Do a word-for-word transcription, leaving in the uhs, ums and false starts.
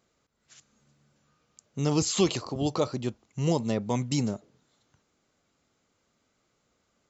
на высоких каблуках идет модная бомбина